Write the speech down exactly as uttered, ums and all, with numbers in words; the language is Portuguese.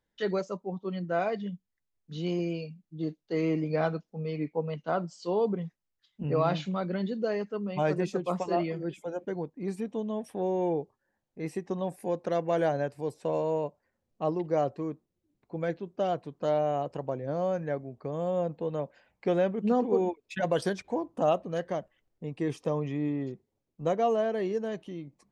chegou essa oportunidade de, de ter ligado comigo e comentado sobre, eu Uhum. acho uma grande ideia também Mas fazer deixa essa eu te falar, eu parceria. vou te fazer a pergunta. E se tu não for, e se tu não for trabalhar, né? Tu for só alugar, tu, como é que tu tá? Tu tá trabalhando em algum canto ou não? Porque eu lembro que Não, por- tu tinha bastante contato, né, cara, em questão de da galera aí, né, que